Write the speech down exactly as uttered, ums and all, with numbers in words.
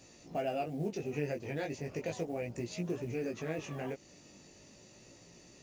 para dar muchas soluciones adicionales. En este caso, cuarenta y cinco soluciones adicionales es una